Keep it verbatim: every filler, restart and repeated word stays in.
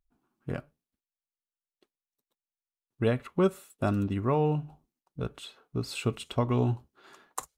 yeah, React with, then the role that this should toggle